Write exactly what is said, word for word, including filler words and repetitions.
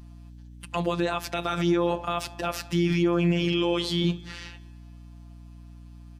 Οπότε αυτά τα δύο, αυ, αυτοί οι δύο είναι οι λόγοι